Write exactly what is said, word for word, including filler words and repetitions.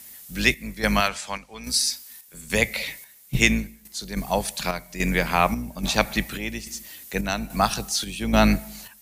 blicken wir mal von uns weg hin zu dem Auftrag, den wir haben. Und ich habe die Predigt genannt, mache zu Jüngern